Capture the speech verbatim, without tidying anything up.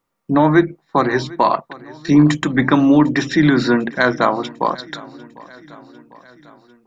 Novick, for his part, seemed to become more disillusioned as the hours passed.